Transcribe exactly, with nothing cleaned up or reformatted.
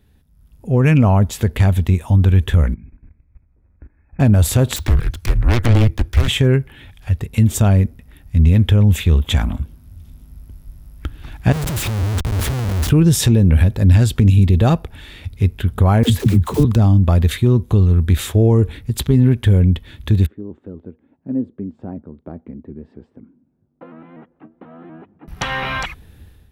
or enlarge the cavity on the return. And as such, it can regulate the pressure at the inside in the internal fuel channel. As the fuel flows through the cylinder head and has been heated up, it requires to be cooled down by the fuel cooler before it's been returned to the fuel filter and it's been cycled back into the system.